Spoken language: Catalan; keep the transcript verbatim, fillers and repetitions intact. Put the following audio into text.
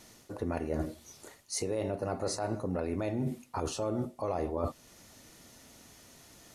primària, si bé no tan apressant com l'aliment, el son o l'aigua.